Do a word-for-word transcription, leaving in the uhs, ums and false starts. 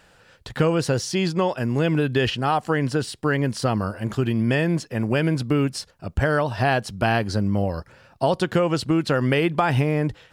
Tecovas has seasonal and limited edition offerings this spring and summer, including men's and women's boots, apparel, hats, bags, and more. All Tecovas boots are made by hand